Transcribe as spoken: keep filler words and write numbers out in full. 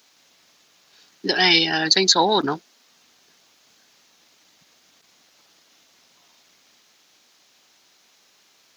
Dạo này, ờ, doanh số ổn không?